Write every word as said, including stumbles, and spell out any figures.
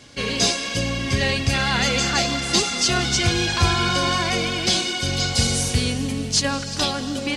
Lời Ngài hạnh phúc cho chân ai, xin cho con biết